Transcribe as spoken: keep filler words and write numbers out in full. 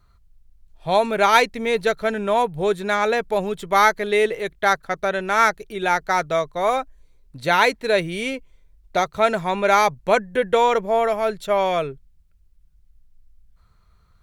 हम रातिमे जखन नव भोजनालय पहुँचबाक लेल एकटा खतरनाक इलाका दऽ कऽ जाइत रही तखन हमरा बड्ड डर भऽ रहल छल।